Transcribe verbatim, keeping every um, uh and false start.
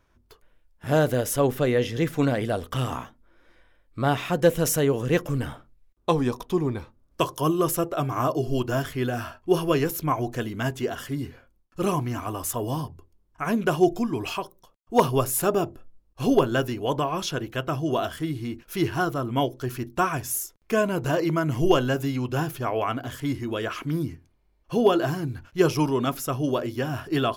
هذا سوف يجرفنا إلى القاع. ما حدث سيغرقنا أو يقتلنا. تقلصت أمعاؤه داخله وهو يسمع كلمات أخيه. رامي على صواب، عنده كل الحق، وهو السبب. هو الذي وضع شركته وأخيه في هذا الموقف التعس. كان دائما هو الذي يدافع عن أخيه ويحميه. هو الآن يجر نفسه وإياه إلى